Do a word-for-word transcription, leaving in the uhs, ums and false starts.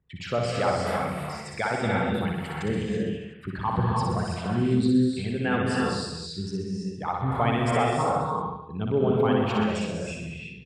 to trust Yahoo Finance to guide them in financial journey. For comprehensive financial news and analysis, visit yahoo finance dot com, the number one financial destination.